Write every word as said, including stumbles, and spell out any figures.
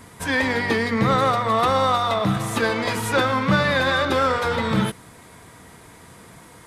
Ah, seni sevmeye